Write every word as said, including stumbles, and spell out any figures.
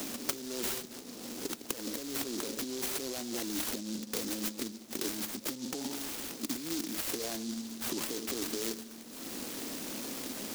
los planteles educativos se vandalicen en este, en este tiempo y sean sujetos de